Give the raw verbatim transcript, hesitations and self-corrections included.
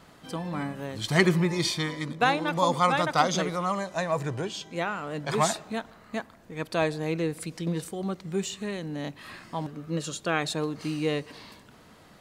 Tom, maar... Uh, dus de hele familie is uh, in... Bijna Hoe gaat het dan thuis? Compleet. Heb je dan ook een over de bus? Ja, de bus. Echt waar? Ja, ja. Ik heb thuis een hele vitrine vol met bussen. En uh, net zoals daar zo die... Uh,